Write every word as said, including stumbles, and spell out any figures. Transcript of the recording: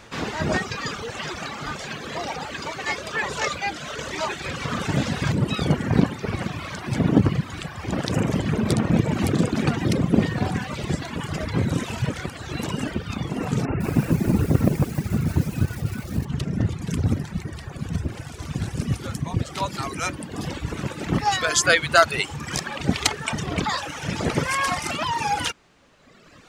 Better stay with Daddy.